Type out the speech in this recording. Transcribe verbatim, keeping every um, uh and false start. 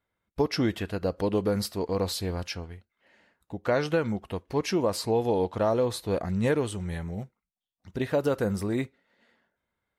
Počujte teda podobenstvo o rozsievačovi. Ku každému, kto počúva slovo o kráľovstve a nerozumie mu, prichádza ten zlý